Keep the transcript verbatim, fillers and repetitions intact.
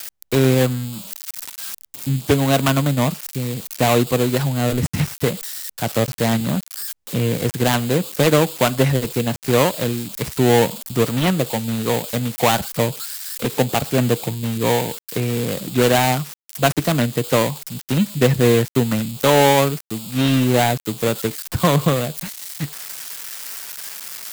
Eh, tengo un hermano menor que ya hoy por hoy ya es un adolescente, catorce años, eh, es grande, pero cuando, desde que nació él estuvo durmiendo conmigo en mi cuarto, eh, compartiendo conmigo. Eh, yo era básicamente todo, ¿sí? Desde su mentor, su guía, su protector.